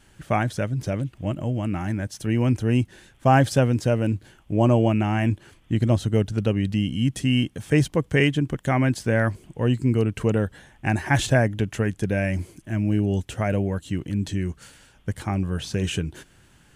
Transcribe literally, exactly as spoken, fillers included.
five seven seven, one oh one nine. That's three one three, five seven seven, one oh one nine. You can also go to the W D E T Facebook page and put comments there, or you can go to Twitter and hashtag Detroit Today, and we will try to work you into the conversation.